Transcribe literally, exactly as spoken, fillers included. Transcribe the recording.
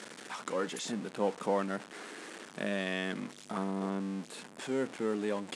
oh, gorgeous in the top corner. Um, and poor, poor Leon